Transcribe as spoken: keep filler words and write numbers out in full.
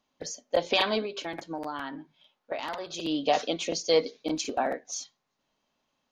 The family returned to Milan, where Aligi got interested into art.